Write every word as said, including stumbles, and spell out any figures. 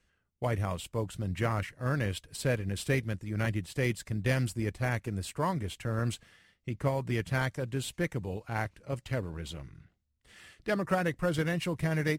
White House spokesman Josh Earnest said in a statement the United States condemns the attack in the strongest terms. He called the attack a despicable act of terrorism. Democratic presidential candidate